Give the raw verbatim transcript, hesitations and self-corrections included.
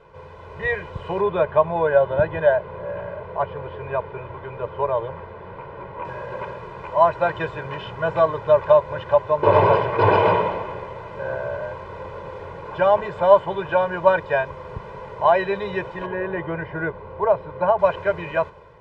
Bir soru da kamuoyu adına yine e, açılışını yaptığınız bugün de soralım. E, ağaçlar kesilmiş, mezarlıklar kalkmış, kaptanlara taşınmış. E, cami, sağa solu cami varken ailenin yetkilileriyle görüşülüp burası daha başka bir yat